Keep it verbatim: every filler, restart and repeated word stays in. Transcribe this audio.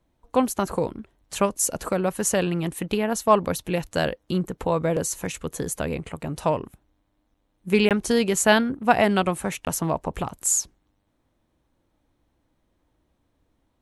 Stockholms nation, trots att själva försäljningen för deras valborgsbiljetter inte påbörjades först på tisdagen klockan tolv. William Tygesen var en av de första som var på plats.